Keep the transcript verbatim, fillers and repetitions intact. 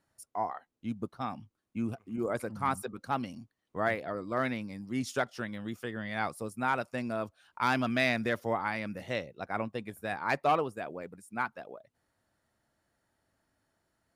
are. You become. You you are as a mm-hmm. constant becoming, right? Or learning and restructuring and refiguring it out. So it's not a thing of I'm a man, therefore I am the head. Like I don't think it's that. I thought it was that way, but it's not that way.